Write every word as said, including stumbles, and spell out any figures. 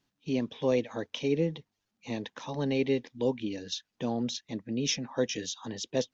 He employed arcaded and colonnaded loggias, domes, and Venetian arches on his best